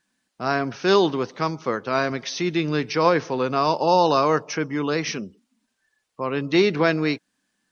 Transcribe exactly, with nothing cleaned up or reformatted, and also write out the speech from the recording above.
I am filled with comfort. I am exceedingly joyful in all our tribulation. For indeed, when we